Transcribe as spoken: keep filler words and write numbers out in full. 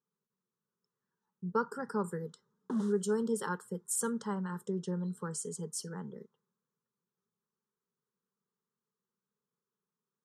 Buck recovered and rejoined his outfit some time after German forces had surrendered.